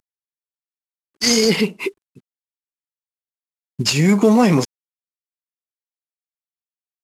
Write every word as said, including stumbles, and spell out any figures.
ええ。じゅうごまいも